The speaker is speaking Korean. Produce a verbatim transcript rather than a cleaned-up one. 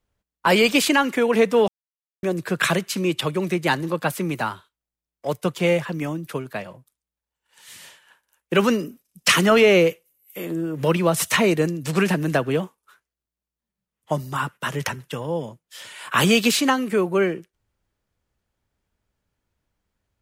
아이에게 신앙교육을 해도 그 가르침이 적용되지 않는 것 같습니다. 어떻게 하면 좋을까요? 여러분, 자녀의 머리와 스타일은 누구를 닮는다고요? 엄마, 아빠를 닮죠. 아이에게 신앙교육을